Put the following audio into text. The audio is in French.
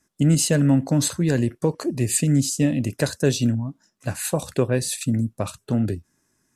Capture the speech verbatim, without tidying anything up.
Initialement construit à l'époque des Phéniciens et des Carthaginois, la forteresse finit par tomber.